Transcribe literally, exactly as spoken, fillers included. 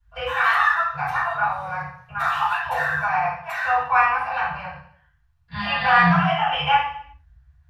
tiến hóa cảm giác ban đầu là nó hấp thụ và các cơ quan nó sẽ làm việc. Thì bà có thấy là bị đang